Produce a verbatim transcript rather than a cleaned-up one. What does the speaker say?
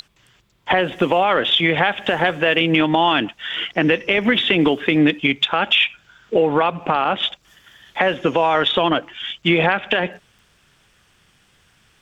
has the virus. You have to have that in your mind, and that every single thing that you touch or rub past has the virus on it. You have to